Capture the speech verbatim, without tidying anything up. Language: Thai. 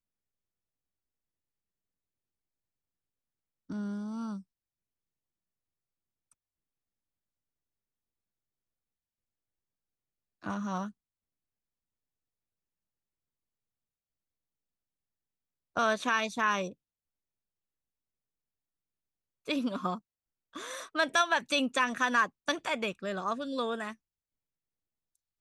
อืมอ่าฮะเออใช่ใช่จริงเหรอมันต้องแบบจริงจังขนาดตั้งแต่เด็กเลยเหรอเพิ่งรู้นะ